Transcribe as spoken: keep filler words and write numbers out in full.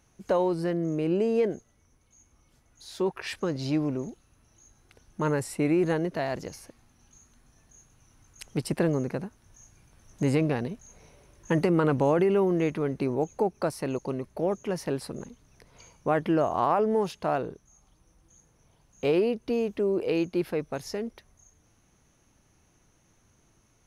Thousand million సూక్ష్మ జీవులు మన శరీరాన్ని తయారు చేస్తాయి. విచిత్రంగా ఉంది కదా నిజంగానే. అంటే మన బాడీలో ఉండేటువంటి ఒక్కొక్క సెల్, కొన్ని కోట్ల సెల్స్ ఉన్నాయి. వాటిలో almost all eighty to eighty five percent